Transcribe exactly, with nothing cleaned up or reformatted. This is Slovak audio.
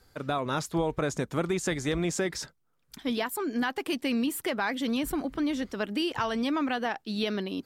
Dal na stôl presne tvrdý sex, jemný sex? Ja som na takej tej miske váh, že nie som úplne že tvrdý, ale nemám rada jemný.